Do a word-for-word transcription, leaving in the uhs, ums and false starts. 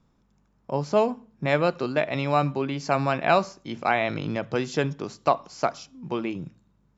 also never to let anyone bully someone else if I am in a position to stop such bullying